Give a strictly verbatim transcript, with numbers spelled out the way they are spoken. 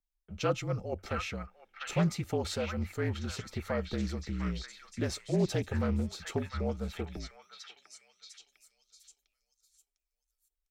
judgment or pressure, twenty-four seven, three hundred sixty-five days of the year. Let's all take a moment to talk more than football.